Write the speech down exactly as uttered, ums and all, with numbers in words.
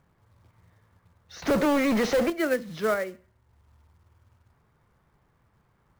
Что ты увидишь? Обиделась, Джой?